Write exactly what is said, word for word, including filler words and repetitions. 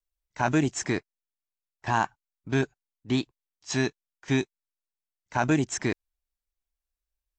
かぶりつく。か、ぶ、り、つ、く。かぶりつく。